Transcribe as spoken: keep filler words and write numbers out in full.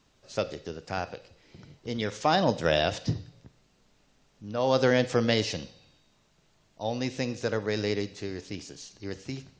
subject to the topic. In your final draft, no other information, only things that are related to your thesis. Your the